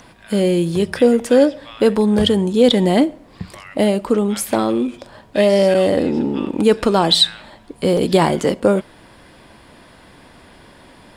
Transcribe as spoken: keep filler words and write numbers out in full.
e, yıkıldı ve bunların yerine e, kurumsal e, yapılar e, geldi. Böyle